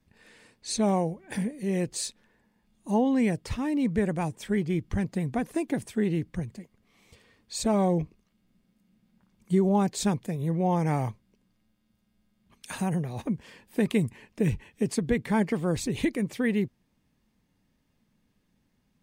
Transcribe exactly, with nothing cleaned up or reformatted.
So it's only a tiny bit about three D printing, but think of three D printing. So you want something, you want a, I don't know, I'm thinking that it's a big controversy. You can three D